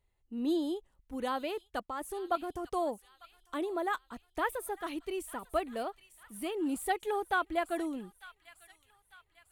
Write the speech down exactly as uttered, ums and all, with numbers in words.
मी पुरावे तपासून बघत होतो आणि मला आत्ताच असं काहीतरी सापडलं जे निसटलं होतं आपल्याकडून.